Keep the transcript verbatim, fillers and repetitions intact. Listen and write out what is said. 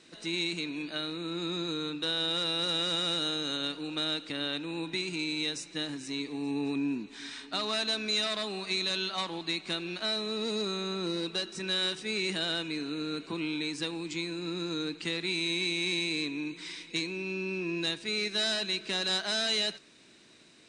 يأتيهم أنباء ما كانوا به يستهزئون أولم يروا إلى الأرض كم أنبتنا فيها من كل زوج كريم إن في ذلك لآية